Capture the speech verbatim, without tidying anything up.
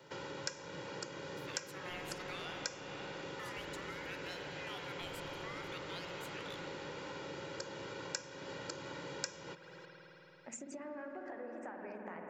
是这样啊，不可能去找别人打